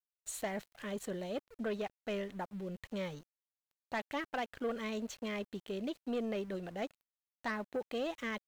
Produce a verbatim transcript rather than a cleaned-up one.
self isolate រយៈពេល ដប់បួន ថ្ងៃតើការផ្ដាច់ខ្លួនឯងឆ្ងាយពីគេនេះមានន័យដូចម្ដេចតើពួកគេអាច